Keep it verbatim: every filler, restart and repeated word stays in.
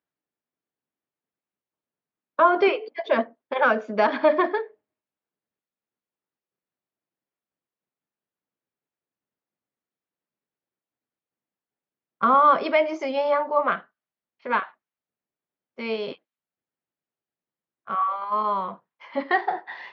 哦，对，车船很好吃的。哦，一般就是鸳鸯锅嘛，是吧？对，哦。